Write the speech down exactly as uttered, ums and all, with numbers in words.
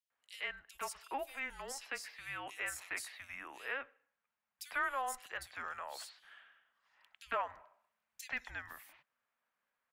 En dat is ook weer non-seksueel en seksueel, hè. Turn-ons en turn-offs. Dan, tip nummer